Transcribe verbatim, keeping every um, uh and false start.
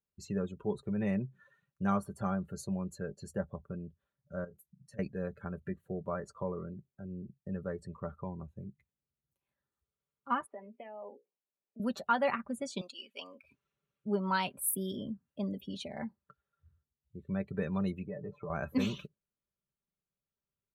you see those reports coming in, now's the time for someone to, to step up and uh, take the kind of Big Four by its collar and, and innovate and crack on, I think. Awesome. So which other acquisition do you think we might see in the future? You can make a bit of money if you get this right, I think.